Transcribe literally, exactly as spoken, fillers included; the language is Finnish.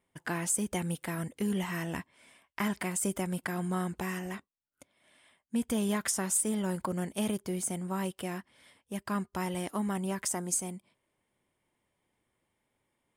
Älkää sitä, mikä on ylhäällä, älkää sitä, mikä on maan päällä. Miten jaksaa silloin, kun on erityisen vaikea ja kamppailee oman jaksamisen